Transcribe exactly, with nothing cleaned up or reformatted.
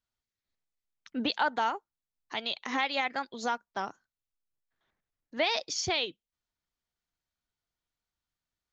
Bir ada. Hani her yerden uzakta. Ve şey